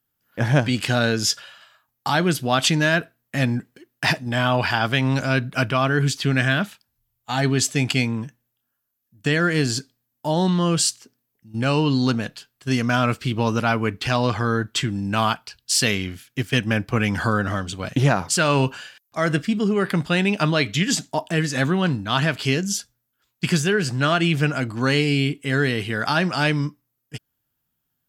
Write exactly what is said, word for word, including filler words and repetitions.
because I was watching that, and now having a, a daughter who's two and a half, I was thinking there is almost no limit to the amount of people that I would tell her to not save if it meant putting her in harm's way. Yeah. So are the people who are complaining, I'm like, do you just, does everyone not have kids? Because there's not even a gray area here. I'm, I'm,